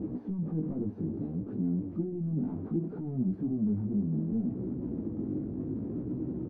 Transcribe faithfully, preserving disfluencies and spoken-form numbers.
슬럼프에 빠졌을 때 그냥 끌리는 아프리카 미술공부를 하게 됐는데